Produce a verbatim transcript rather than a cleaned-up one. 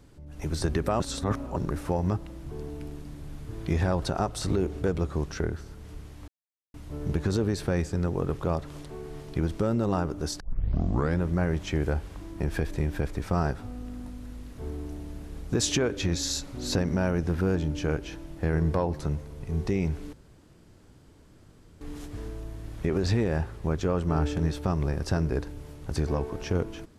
He was a devout and reformer. He held to absolute biblical truth. And because of his faith in the Word of God, he was burned alive at the stake of the reign of Mary Tudor in fifteen fifty-five. This church is Saint Mary the Virgin Church here in Bolton, in Dean. It was here where George Marsh and his family attended as his local church.